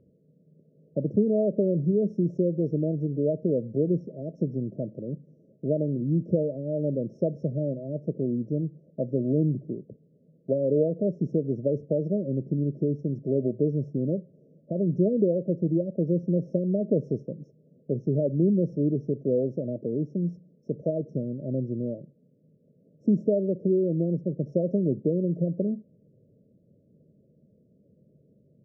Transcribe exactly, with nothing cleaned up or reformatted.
Now, between Oracle and Hughes, he served as the managing director of British Oxygen Company, running the U K, Ireland, and Sub-Saharan Africa region of the Lind Group. While at Oracle, he served as vice president in the Communications Global Business Unit, having joined Oracle through the acquisition of Sun Microsystems, where she had numerous leadership roles in operations, supply chain, and engineering. She started a career in management consulting with Bain and Company,